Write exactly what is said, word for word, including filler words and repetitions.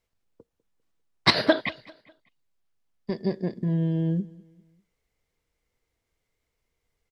Mm, mm, mm, mm.